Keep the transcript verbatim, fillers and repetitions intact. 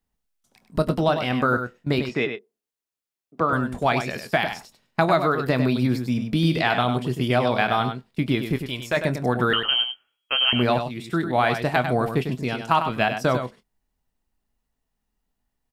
but the blood amber makes it burn twice as fast. However, then we use the bead add-on, which is the yellow add-on, to give fifteen seconds more duration. And we also use Streetwise to have more efficiency on top of that. So